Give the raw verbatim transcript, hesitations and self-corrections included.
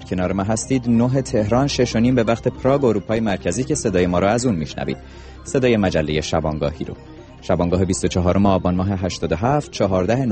کنار ما هستید. نه تهران، شش و نیم به وقت پراگ اروپای مرکزی که صدای ما رو از اون میشنوید. صدای مجله شبانگاهی رو. شبانگاه بیست و چهارم آبان ماه هشتاد و هفت، چهاردهم